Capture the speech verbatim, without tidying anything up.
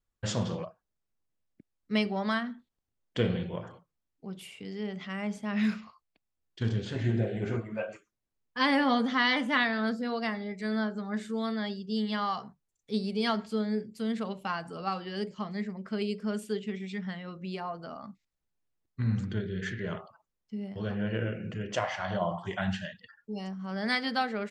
送走了。美国吗？对，美国。我去，这也太吓人了！对对，确实在一个受精卵里。哎呦，太吓人了！所以我感觉真的怎么说呢，一定要一定要遵遵守法则吧。我觉得考那什么科一、科四确实是很有必要的。嗯，对对，是这样的。对，好，我感觉这这驾驶还是要注意安全一点。对，好的，那就到时候。